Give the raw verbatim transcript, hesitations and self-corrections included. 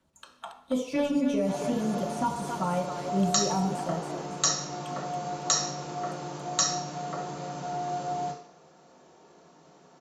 The stranger seemed satisfied with the answer.